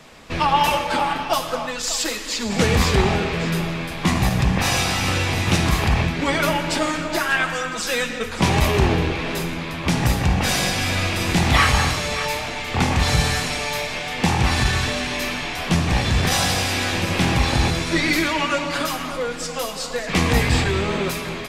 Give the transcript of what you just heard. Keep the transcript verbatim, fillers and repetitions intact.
All caught up in this situation. We'll turn diamonds into coal. Feel the comforts of stagnation.